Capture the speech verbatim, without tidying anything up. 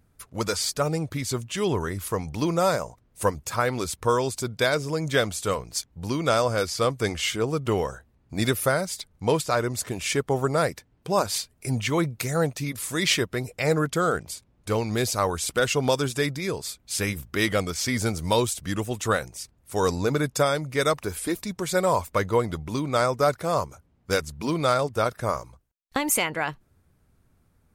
with a stunning piece of jewelry from Blue Nile. From timeless pearls to dazzling gemstones, Blue Nile has something she'll adore. Need it fast? Most items can ship overnight. Plus, enjoy guaranteed free shipping and returns. Don't miss our special Mother's Day deals. Save big on the season's most beautiful trends. For a limited time, get up to fifty percent off by going to Blue Nile dot com. That's Blue Nile dot com. I'm Sandra.